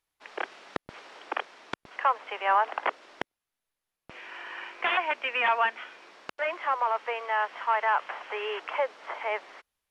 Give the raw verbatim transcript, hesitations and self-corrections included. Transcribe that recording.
Comms D V R one. Go ahead, D V R one. Meantime, while I've been uh, tied up, the kids have